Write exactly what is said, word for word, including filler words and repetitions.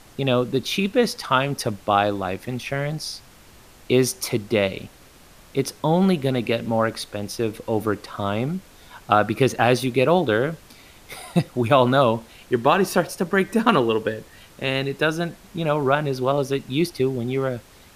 You know, the cheapest time to buy life insurance is today. It's only going to get more expensive over time uh, because as you get older, we all know your body starts to break down a little bit and it doesn't, you know, run as well as it used to when you were,